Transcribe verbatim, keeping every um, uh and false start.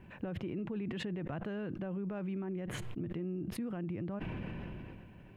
läuft die innenpolitische Debatte darüber, wie man jetzt mit den Syrern, die in Deutschland